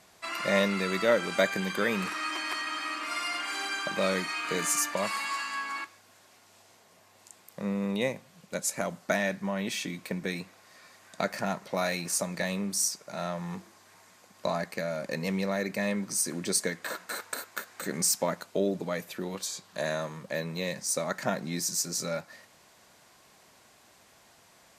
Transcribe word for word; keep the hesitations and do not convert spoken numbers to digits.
And there we go, we're back in the green. Although, there's the spike. And yeah, that's how bad my issue can be. I can't play some games, um, like uh, an emulator game, because it will just go and spike all the way through it. Um, and yeah, so I can't use this as a